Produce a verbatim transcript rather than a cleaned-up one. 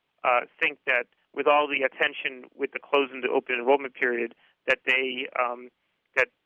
uh, think that with all the attention with the closing the open enrollment period, that they um, that